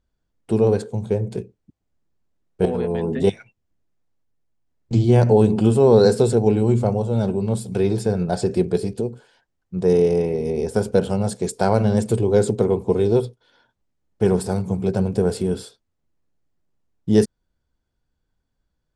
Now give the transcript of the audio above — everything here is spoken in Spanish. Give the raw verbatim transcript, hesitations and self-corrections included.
Tú lo ves con gente, pero Obviamente. llega un día, o incluso esto se volvió muy famoso en algunos reels en, hace tiempecito, de estas personas que estaban en estos lugares súper concurridos, pero estaban completamente vacíos. Y es